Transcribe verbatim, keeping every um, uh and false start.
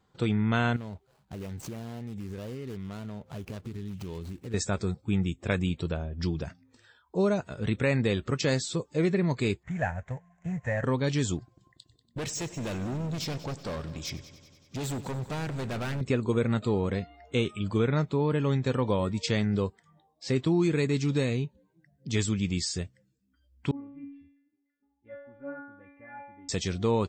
in mano agli anziani di Israele, in mano ai capi religiosi, ed è stato quindi tradito da Giuda. Ora riprende il processo e vedremo che Pilato interroga Gesù. Versetti dall'undici al quattordici. Gesù comparve davanti al governatore e il governatore lo interrogò dicendo: «Sei tu il re dei Giudei?» Gesù gli disse: «Tu lo dici». E accusato dai capi dei sacerdoti